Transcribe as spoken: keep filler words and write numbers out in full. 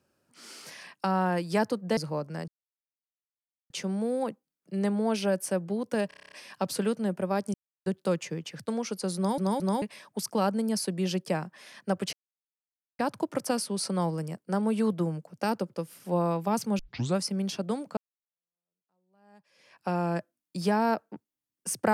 А, я тут десь згодна. Чому не може це бути абсолютною приватністю оточуючих? Тому що це знову, знову, знову ускладнення собі життя. На початку процесу усиновлення, на мою думку, та, тобто в вас може зовсім інша думка, але е, я справді